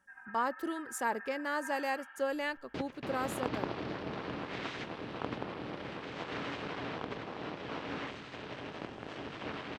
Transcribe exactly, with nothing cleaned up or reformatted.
Bathroom सारकें ना जाल्यार चल्यांक खूब त्रास जातात.